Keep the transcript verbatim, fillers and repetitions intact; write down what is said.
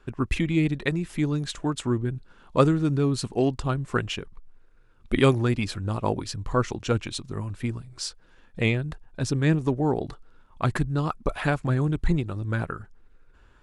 had repudiated any feelings towards Reuben other than those of old-time friendship. But young ladies are not always impartial judges of their own feelings, and, as a man of the world, I could not but have my own opinion on the matter.